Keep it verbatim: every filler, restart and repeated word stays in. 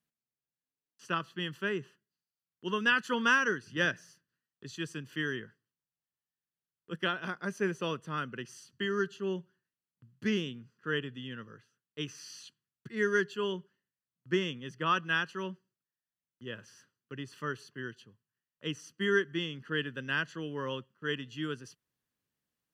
Stops being faith. Well, the natural matters. Yes, it's just inferior. Look, I, I say this all the time, but a spiritual being created the universe. A spiritual being. Is God natural? Yes, but he's first spiritual. A spirit being created the natural world, created you as a